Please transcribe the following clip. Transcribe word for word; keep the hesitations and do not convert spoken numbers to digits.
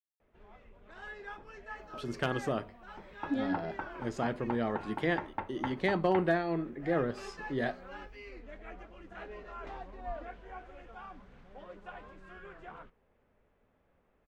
Options kind of suck. Yeah. Uh, aside from Liara, because you can't you can't bone down Garrus yet.